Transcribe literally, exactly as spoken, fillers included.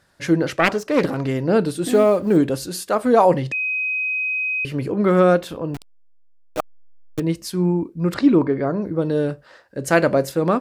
schön erspartes Geld rangehen, ne? Das ist ja, nö, das ist dafür ja auch nicht. Ich mich umgehört und bin ich zu Nutrilo gegangen über eine Zeitarbeitsfirma.